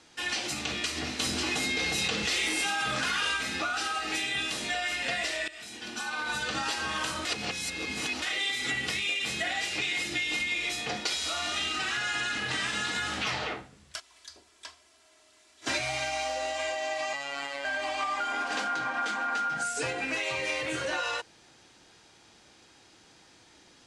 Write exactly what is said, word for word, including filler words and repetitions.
Sing me.